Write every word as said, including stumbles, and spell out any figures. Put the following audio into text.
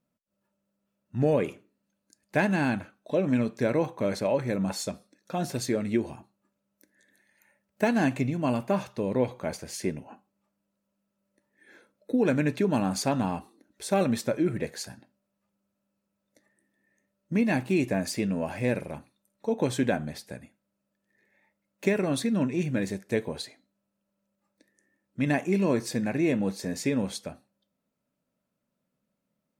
Moi! Tänään kolme minuuttia rohkaisua ohjelmassa kanssasi on Juha. Tänäänkin Jumala tahtoo rohkaista sinua. Kuulemme nyt Jumalan sanaa psalmista yhdeksän. Minä kiitän sinua, Herra, koko sydämestäni. Kerron sinun ihmeelliset tekosi. Minä iloitsen ja riemuitsen sinusta.